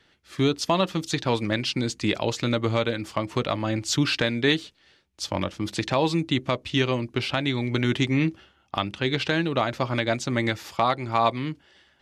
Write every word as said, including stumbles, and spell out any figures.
Für zweihundertfünfzigtausend Menschen ist die Ausländerbehörde in Frankfurt am Main zuständig. zweihundertfünfzigtausend, die Papiere und Bescheinigungen benötigen, Anträge stellen oder einfach eine ganze Menge Fragen haben.